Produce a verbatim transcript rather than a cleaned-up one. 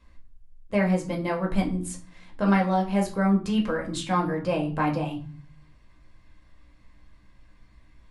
There has been no repentance, but my love has grown deeper and stronger day by day.